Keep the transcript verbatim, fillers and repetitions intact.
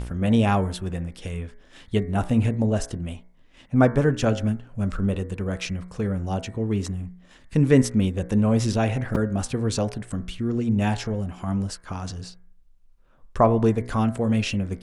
for many hours within the cave, yet nothing had molested me, and my better judgment, when permitted the direction of clear and logical reasoning, convinced me that the noises I had heard must have resulted from purely natural and harmless causes. Probably the conformation of the